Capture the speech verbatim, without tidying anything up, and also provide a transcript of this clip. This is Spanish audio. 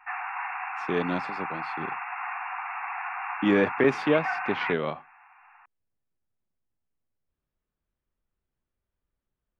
Sí, no, eso se consigue. ¿Y de especias qué lleva?